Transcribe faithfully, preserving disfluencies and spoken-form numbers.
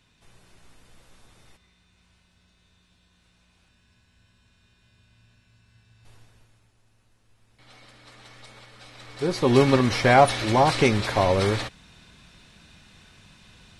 This aluminum shaft locking collar